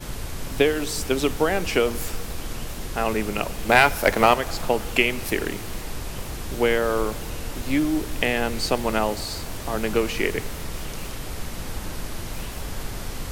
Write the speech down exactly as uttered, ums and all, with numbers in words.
There's there's a branch of, I don't even know, math, economics called game theory, where you and someone else are negotiating.